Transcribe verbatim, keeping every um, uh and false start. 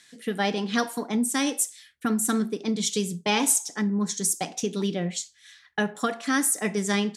providing helpful insights from some of the industry's best and most respected leaders. Our podcasts are designed